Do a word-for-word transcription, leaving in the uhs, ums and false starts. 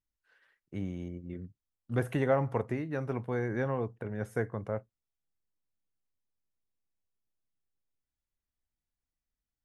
Y ves que llegaron por ti, ya no te lo puede, ya no lo terminaste de contar.